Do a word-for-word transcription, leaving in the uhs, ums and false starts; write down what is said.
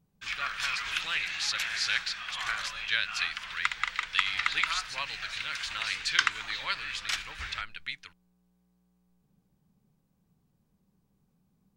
Got past the Flames seven six, past the Jets eight three. The Leafs throttled the Canucks nine two, and the Oilers needed overtime to beat the